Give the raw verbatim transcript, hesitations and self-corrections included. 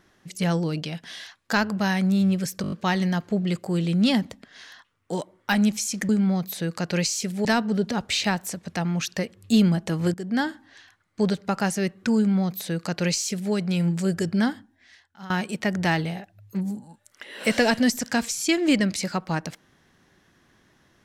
в диалоге, как бы они ни выступали на публику или нет, они всегда эмоцию, которые всегда будут общаться, потому что им это выгодно, будут показывать ту эмоцию, которая сегодня им выгодна, и так далее. Это относится ко всем видам психопатов.